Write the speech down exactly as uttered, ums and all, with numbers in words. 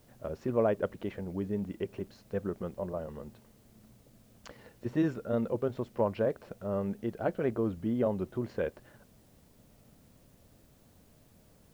uh, Silverlight application within the Eclipse development environment. This is an open source project, and it actually goes beyond the toolset.